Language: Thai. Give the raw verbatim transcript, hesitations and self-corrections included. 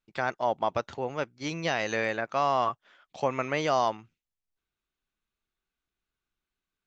มีการออกมาประท้วงแบบยิ่งใหญ่เลยแล้วก็คนมันไม่ยอม